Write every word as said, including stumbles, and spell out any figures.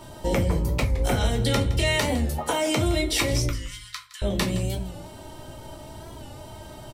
I don't care. Are you interested? Tell me.